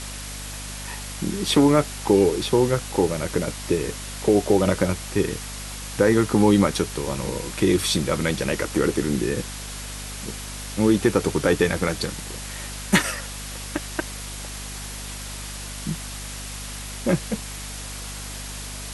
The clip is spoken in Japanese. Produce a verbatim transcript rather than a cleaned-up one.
小学校、小学校がなくなって、高校がなくなって、大学も今ちょっとあの、経営不振で危ないんじゃないかって言われてるんで、置いてたとこ大体なくなっちゃうんで。